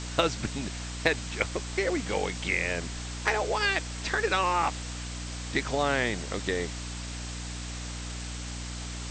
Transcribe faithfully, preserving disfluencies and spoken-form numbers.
husband had joked. Here we go again. I don't want. Turn it off. Decline. Okay.